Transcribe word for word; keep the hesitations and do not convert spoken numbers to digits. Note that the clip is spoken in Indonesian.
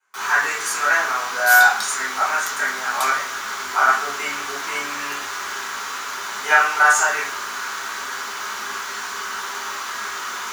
Ada istilah yang udah sering banget sih ternyata oleh para kuping-kuping yang merasa di